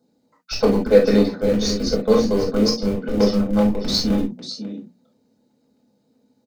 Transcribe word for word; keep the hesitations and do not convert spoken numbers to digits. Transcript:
Чтобы преодолеть кладический затор, было поистине приложено много усилий. усилий.